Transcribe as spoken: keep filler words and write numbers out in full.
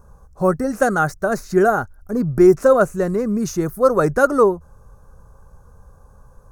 हॉटेलचा नाश्ता शिळा आणि बेचव असल्याने मी शेफवर वैतागलो.